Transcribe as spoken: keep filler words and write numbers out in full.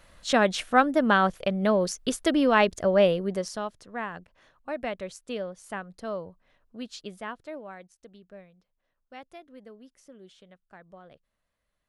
Discharge from the mouth and nose is to be wiped away with a soft rag, or better still, some tow, which is afterwards to be burned, wetted with a weak solution of carbolic.